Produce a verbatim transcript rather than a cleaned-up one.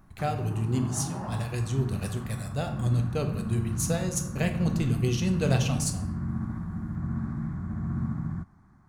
cadre d'une émission à la radio de Radio-Canada en octobre deux mille seize, raconter l'origine de la chanson.